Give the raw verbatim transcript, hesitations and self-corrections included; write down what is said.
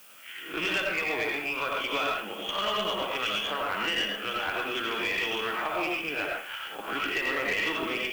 의문 같은 경우 외국인과 기관 뭐 서너 번 넘었지만 이천억 안 되는 그런 자금들로 매도를 하고 있습니다. 그렇기 때문에 매도 금액이